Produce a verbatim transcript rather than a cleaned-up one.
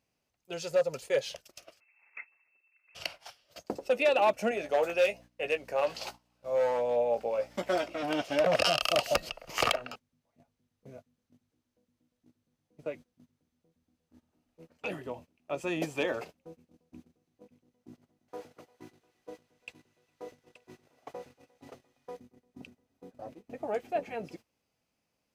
there's just nothing but fish. So if you had the opportunity to go today and didn't come, oh boy. He's like, there we go. I say he's there. They go right for that trans.